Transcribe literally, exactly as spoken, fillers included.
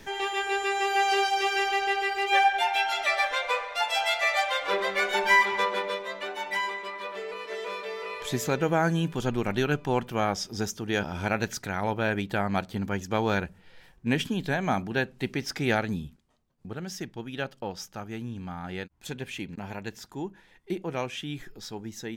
Při sledování pořadu Radioreport vás ze studia Hradec Králové vítá Martin Weisbauer. Dnešní téma bude typicky jarní. Budeme si povídat o stavění máje, především na Hradecku, i o dalších souvisejících